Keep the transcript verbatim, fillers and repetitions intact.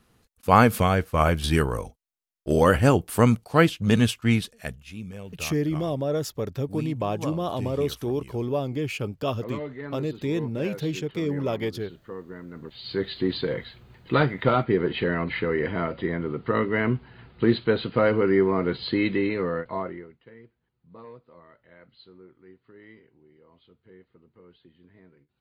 five five five zero or help from Christ Ministries at gmail dot com. શેરીમાં અમારા સ્પર્ધકોની બાજુમાં અમારો store ખોલવા અંગે શંકા હતી અને તે નહીં થઈ શકે એવું લાગે છે. If you'd like a copy of it, Sharon will show you how at the end of the program. Please specify whether you want a C D or audio tape. Both are absolutely free. We also pay for the postage and handling.